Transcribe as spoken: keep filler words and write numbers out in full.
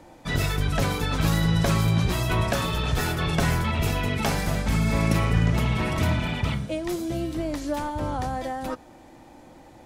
Eu nem vejo a hora